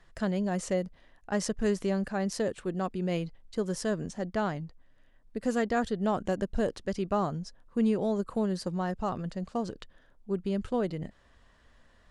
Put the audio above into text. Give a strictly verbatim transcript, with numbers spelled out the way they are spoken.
Cunning, I said, I suppose the unkind search would not be made till the servants had dined, because I doubted not that the pert Betty Barnes, who knew all the corners of my apartment and closet, would be employed in it.